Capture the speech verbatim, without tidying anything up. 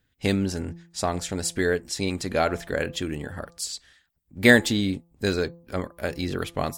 hymns and songs from the Spirit, singing to God with gratitude in your hearts. Guarantee there's a, a, a easy response